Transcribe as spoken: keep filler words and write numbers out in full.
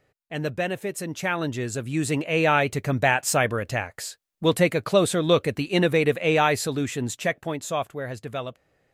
and the benefits and challenges of using A I to combat cyber attacks. We'll take a closer look at the innovative A I solutions Check Point Software has developed.